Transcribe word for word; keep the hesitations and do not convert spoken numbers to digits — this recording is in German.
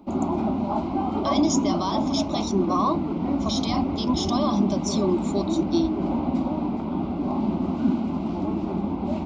Eines der Wahlversprechen war, verstärkt gegen Steuerhinterziehung vorzugehen.